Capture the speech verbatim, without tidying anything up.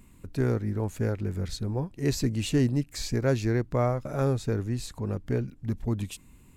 iront faire les versements et ce guichet unique sera géré par un service qu'on appelle de production.